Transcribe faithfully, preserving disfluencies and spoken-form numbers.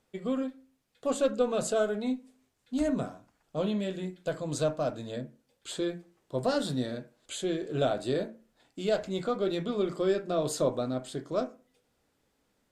Igor poszedł do masarni, nie ma. Oni mieli taką zapadnię przy, poważnie przy ladzie i jak nikogo nie było, tylko jedna osoba na przykład,